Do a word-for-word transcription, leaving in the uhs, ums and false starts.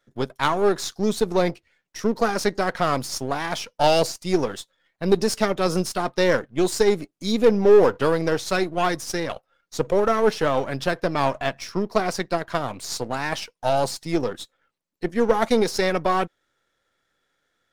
with our exclusive link, trueclassic.com slash all Steelers. And the discount doesn't stop there. You'll save even more during their site-wide sale. Support our show and check them out at trueclassic.com slash all Steelers. If you're rocking a Santa bod,